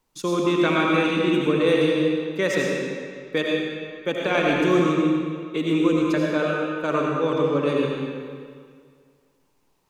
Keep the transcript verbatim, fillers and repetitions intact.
soodi tamateeje ɗiɗi boɗeeje kese pet pettaali jooni e ɗi ngoni caggal karot gooto boɗeejo.